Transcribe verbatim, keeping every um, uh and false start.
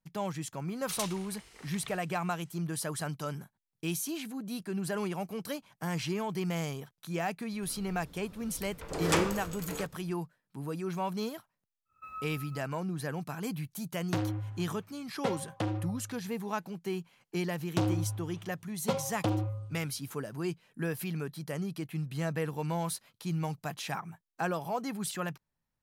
temps jusqu'en mille neuf cent douze, jusqu'à la gare maritime de Southampton. Et si je vous dis que nous allons y rencontrer un géant des mers qui a accueilli au cinéma Kate Winslet et Leonardo DiCaprio, vous voyez où je veux en venir? Évidemment, nous allons parler du Titanic. Et retenez une chose, tout ce que je vais vous raconter est la vérité historique la plus exacte. Même s'il faut l'avouer, le film Titanic est une bien belle romance qui ne manque pas de charme. Alors rendez-vous sur la...